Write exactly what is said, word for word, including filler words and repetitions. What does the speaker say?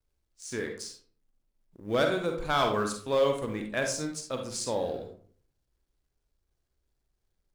six. Whether the powers flow from the essence of the soul.